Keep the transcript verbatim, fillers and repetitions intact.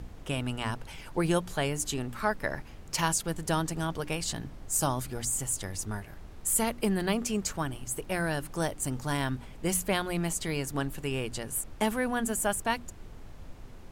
gaming app where you'll play as June Parker, tasked with a daunting obligation: solve your sister's murder. Set in the nineteen twenties, the era of glitz and glam, this family mystery is one for the ages. Everyone's a suspect